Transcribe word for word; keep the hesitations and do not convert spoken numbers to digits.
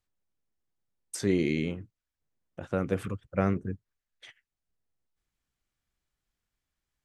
Sí, bastante frustrante.